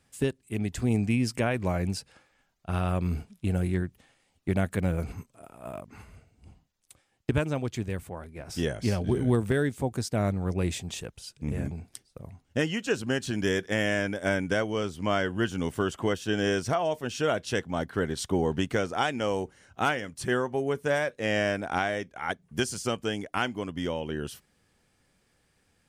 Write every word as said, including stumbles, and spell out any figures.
fit in between these guidelines, um, you know, you're you're not going to. Uh, depends on what you're there for, I guess. Yes. You know, yeah. we're very focused on relationships, mm-hmm. and so. And you just mentioned it, and and that was my original first question: is how often should I check my credit score? Because I know I am terrible with that, and I, I this is something I'm going to be all ears for.